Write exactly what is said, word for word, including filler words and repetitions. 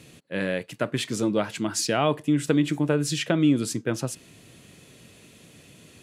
é, que está pesquisando arte marcial, que tem justamente encontrado esses caminhos, assim, pensar